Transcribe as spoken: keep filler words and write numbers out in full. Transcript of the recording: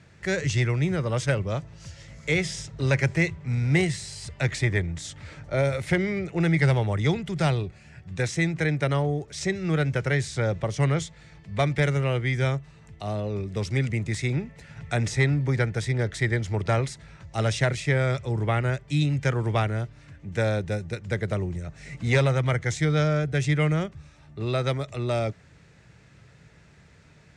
que gironina de la Selva és la que té més accidents. Uh, fem una mica de memòria. Un total de cent trenta-nou, cent noranta-tres persones van perdre la vida el dos mil vint-i-cinc en cent vuitanta-cinc accidents mortals a la xarxa urbana i interurbana de, de, de, de Catalunya. I a la demarcació de, de Girona, la, de, la